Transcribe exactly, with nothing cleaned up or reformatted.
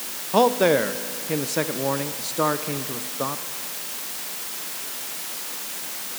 Halt there! Came the second warning. The star came to a stop.